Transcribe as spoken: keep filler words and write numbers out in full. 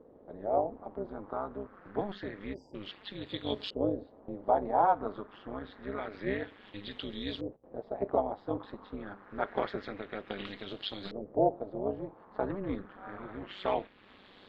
empresarial apresentando bons serviços, significa opções e variadas opções de lazer e de turismo. Essa reclamação que se tinha na costa de Santa Catarina, que as opções eram poucas, hoje está diminuindo. Houve um salto